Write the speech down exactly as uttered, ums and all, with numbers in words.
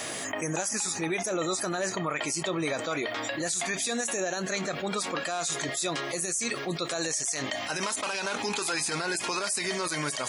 Tendrás que suscribirte a los dos canales como requisito obligatorio. Las suscripciones te darán treinta puntos por cada suscripción, es decir, un total de sesenta. Además, para ganar puntos adicionales podrás seguirnos en nuestra